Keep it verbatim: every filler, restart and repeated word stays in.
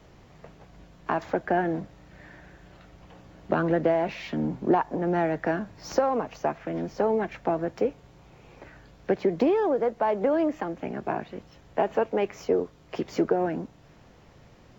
Africa and Bangladesh and Latin America, so much suffering and so much poverty. But you deal with it by doing something about it. That's what makes you, keeps you going.